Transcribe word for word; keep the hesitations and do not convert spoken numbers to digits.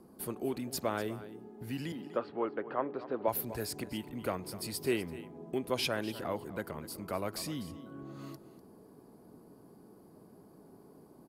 von Odin zwei Willi, das wohl bekannteste Waffentestgebiet im ganzen System und wahrscheinlich auch in der ganzen Galaxie.